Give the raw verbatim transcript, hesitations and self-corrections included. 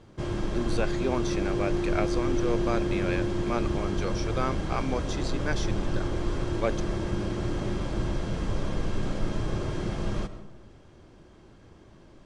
دوزخیان شنود که از آنجا بر می آید. من آنجا شدم اما چیزی نشنیدم و